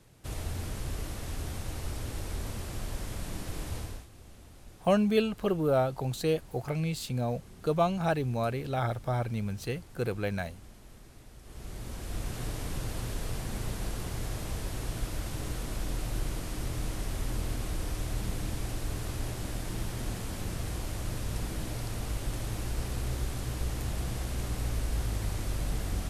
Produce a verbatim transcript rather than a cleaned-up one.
Hornbill फोरबोआ गंसे अख्रांनि सिङाव गोबां हारिमुआरि लाहार-फाहारनि मोनसे गोरोबलायनाय।